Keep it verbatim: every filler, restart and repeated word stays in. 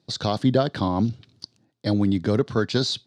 coffee dot com. And when you go to purchase,